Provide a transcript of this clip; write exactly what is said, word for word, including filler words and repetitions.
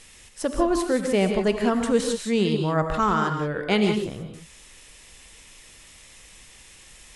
Suppose, for example, they come to a stream or a pond or anything.